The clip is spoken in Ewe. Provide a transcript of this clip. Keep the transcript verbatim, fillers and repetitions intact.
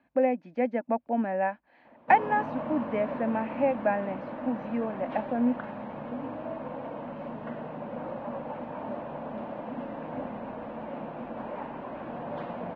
kple dzidzedzekpɔkpɔ me la, ena sukude femahegbalẽ sukuviwo le eƒe nu.